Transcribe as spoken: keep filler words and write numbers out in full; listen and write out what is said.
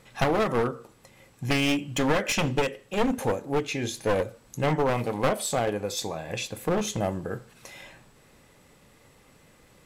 However, the direction bit input, which is the number on the left side of the slash, the first number,